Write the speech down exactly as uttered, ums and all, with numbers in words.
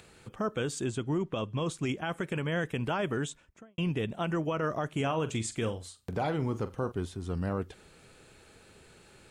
The Purpose is a group of mostly African-American divers trained in underwater archaeology skills. Diving with a Purpose is a merit.